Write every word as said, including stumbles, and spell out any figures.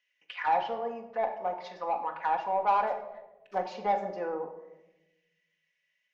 casually, that like she's a lot more casual about it. Like she doesn't do